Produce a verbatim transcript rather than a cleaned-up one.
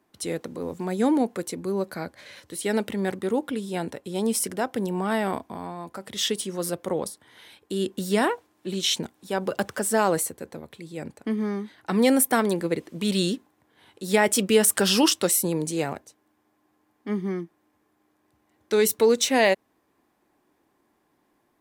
Где это было? В моем опыте было как? То есть я, например, беру клиента, и я не всегда понимаю, как решить его запрос. И я лично, я бы отказалась от этого клиента. Угу. А мне наставник говорит, бери, я тебе скажу, что с ним делать. Угу. То есть получается,